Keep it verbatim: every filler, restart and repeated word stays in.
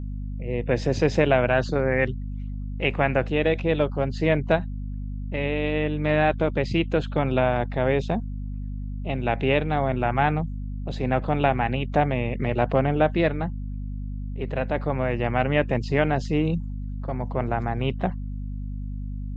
Eh, pues ese es el abrazo de él. Y cuando quiere que lo consienta, él me da topecitos con la cabeza en la pierna o en la mano, o si no con la manita me, me la pone en la pierna y trata como de llamar mi atención así, como con la manita.